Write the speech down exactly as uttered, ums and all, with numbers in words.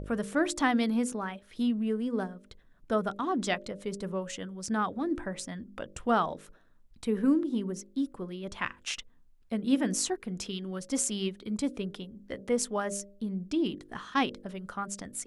For the first time in his life, he really loved, though the object of his devotion was not one person, but twelve, to whom he was equally attached. And even Surcantine was deceived into thinking that this was indeed the height of inconstancy.